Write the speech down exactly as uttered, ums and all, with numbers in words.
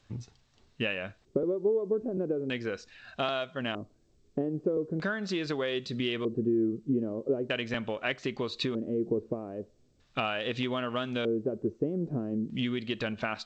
Yeah, yeah. But we'll, we'll pretend that doesn't exist uh, for now. And so concurrency is a way to be able to do, you know, like that example, x equals two and a equals five. Uh, if you want to run those at the same time, you would get done faster.